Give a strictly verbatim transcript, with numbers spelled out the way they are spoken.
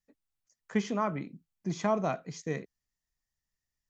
Kışın abi dışarıda işte